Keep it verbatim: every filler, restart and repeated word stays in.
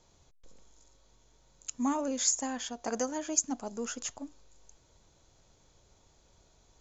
малыш саша тогда ложись на подушечку